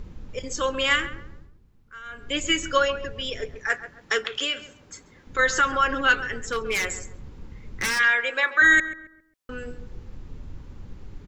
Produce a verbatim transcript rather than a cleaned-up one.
insomnia. Uh, this is going to be a, a, a gift for someone who have insomnias. Uh, remember, um,